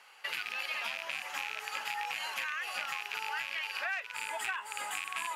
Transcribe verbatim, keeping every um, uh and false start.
Hei, buka!